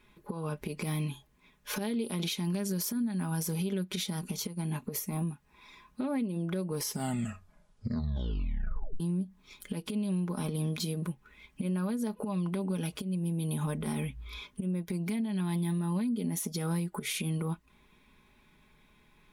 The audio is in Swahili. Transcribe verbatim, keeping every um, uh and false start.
kuwa wapigane. Fali alishangazwa sana na wazo hilo, kisha akacheka na kusema, wewe ni mdogo sana. Mimi, lakini mbu alimjibu, ninaweza kuwa mdogo lakini mimi ni hodari. Nimepigana na wanyama wengi na sijawahi kushindwa.